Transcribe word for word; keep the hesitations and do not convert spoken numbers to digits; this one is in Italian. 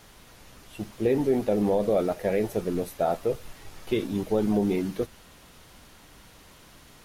Supplendo in tal modo alla carenza dello Stato che in quel momento